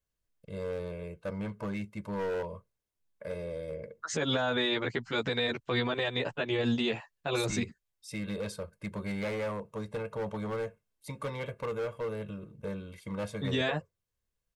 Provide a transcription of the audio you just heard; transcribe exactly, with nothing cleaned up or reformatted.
Eh, también podéis tipo... eh, Hacer la de, por ejemplo, tener Pokémon a ni- hasta nivel diez, algo así. sí, sí, eso. Tipo que haya, podéis tener como Pokémon cinco niveles por debajo del, del gimnasio que hay Ya, abajo.